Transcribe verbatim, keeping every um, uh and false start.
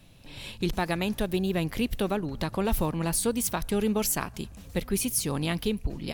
Il pagamento avveniva in criptovaluta con la formula soddisfatti o rimborsati, perquisizioni anche in Puglia.